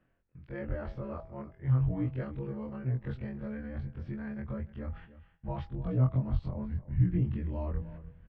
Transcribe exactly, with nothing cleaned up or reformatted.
T P S:llä on ihan huikean tulivoimainen ykköskentällinen ja sitten siinä ennen kaikkea vastuuta jakamassa on hyvinkin laadukasta